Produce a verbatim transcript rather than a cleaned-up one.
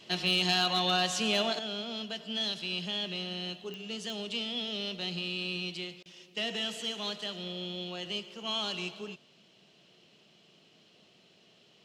فيها رواسي وأنبتنا فيها من كل زوج بهيج تبصرة وذكرى لكل